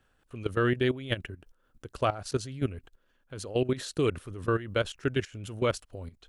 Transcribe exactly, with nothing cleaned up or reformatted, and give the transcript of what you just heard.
From the very day we entered, the class as a unit has always stood for the very best traditions of West Point.